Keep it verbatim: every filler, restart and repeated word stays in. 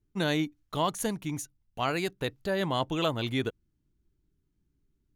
നായി Cox and Kings പഴയ തെറ്റായ മാപ്പുകളാ നൽകിയത്.